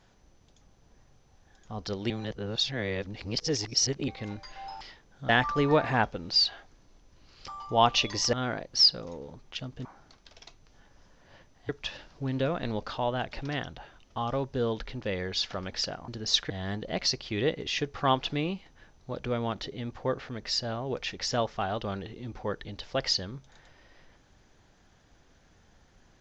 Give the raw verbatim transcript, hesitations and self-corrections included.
I'll delete it this area. You can exactly what happens. Watch exactly. Alright, so jump in script window and we'll call that command. Auto build conveyors from Excel. Into the script and execute it. It should prompt me. What do I want to import from Excel? Which Excel file do I want to import into FlexSim?